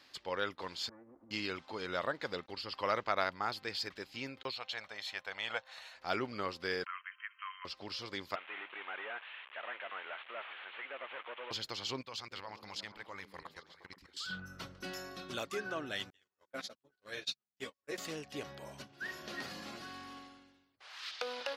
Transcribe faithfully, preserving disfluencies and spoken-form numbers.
por el Consejo y el, el arranque del curso escolar para más de setecientos ochenta y siete mil alumnos de los cursos de infantil y primaria que arrancan hoy las clases. Enseguida te acerco a todos estos asuntos. Antes vamos, como siempre, con la información de servicios. La tienda online de Eurocasa punto es te ofrece el tiempo.